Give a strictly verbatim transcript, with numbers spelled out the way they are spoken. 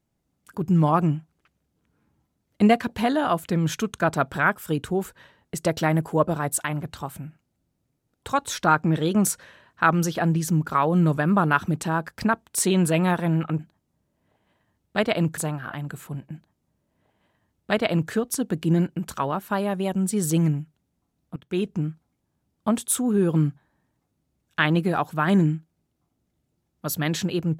Guten Morgen. In der Kapelle auf dem Stuttgarter Pragfriedhof ist der kleine Chor bereits eingetroffen. Trotz starken Regens haben sich an diesem grauen Novembernachmittag knapp zehn Sängerinnen und bei der Endsänger eingefunden. Bei der in Kürze beginnenden Trauerfeier werden sie singen und beten und zuhören, einige auch weinen, was Menschen eben